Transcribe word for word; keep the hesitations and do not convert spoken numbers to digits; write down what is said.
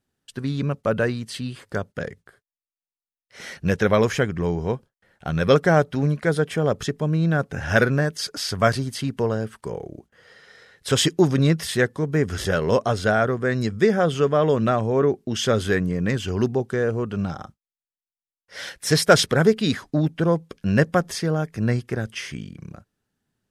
svým padajících kapek. Netrvalo však dlouho a nevelká tůňka začala připomínat hrnec s vařící polévkou. Co si uvnitř jakoby vřelo a zároveň vyhazovalo nahoru usazeniny z hlubokého dna. Cesta z pravěkých útrop nepatřila k nejkratším.